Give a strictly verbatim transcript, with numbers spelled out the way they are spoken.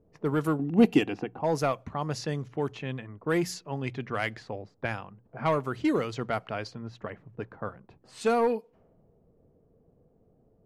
The river wicked as it calls out promising fortune and grace only to drag souls down. However, heroes are baptized in the strife of the current. So,